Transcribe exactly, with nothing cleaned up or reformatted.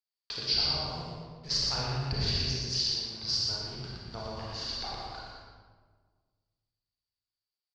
Java ist eine der vier Sektionen des Nareeb Knowledge Park.